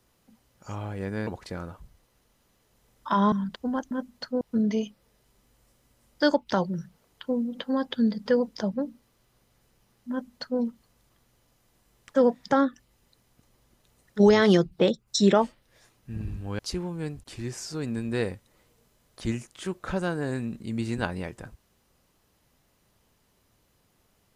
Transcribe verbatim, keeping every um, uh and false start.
아, 얘는 먹지 않아. 아, 토마토인데 뜨겁다고. 토, 토마토인데 뜨겁다고? 토마토 뜨겁다? 뭐, 모양이 어때? 길어? 음, 뭐야. 어찌 보면 길 수 있는데, 길쭉하다는 이미지는 아니야, 일단.